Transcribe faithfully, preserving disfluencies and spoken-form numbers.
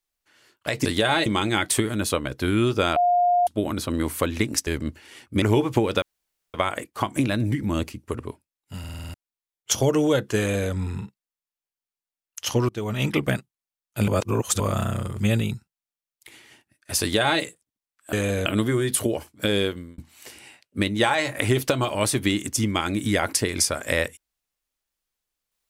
Rigtigt. Jeg er mange af aktørerne, som er døde, der er sporene, som jo for længst dem. Men jeg håber på, at der var, kom en eller anden ny måde at kigge på det på. Mm. Tror du, at øh, tror du, det var en enkeltmand? Eller var det, der var mere end en? Altså, jeg... Øh, nu er vi ude i tror. Øh, men jeg hæfter mig også ved de mange iagttagelser af